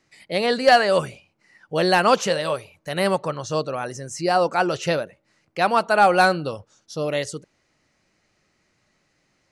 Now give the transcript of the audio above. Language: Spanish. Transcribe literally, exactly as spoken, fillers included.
En el día de hoy, o en la noche de hoy, tenemos con nosotros al licenciado Carlos Chévere, que vamos a estar hablando sobre su